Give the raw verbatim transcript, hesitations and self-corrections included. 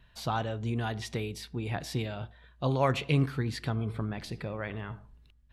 side of the United States, we ha- see a, a large increase coming from Mexico right now.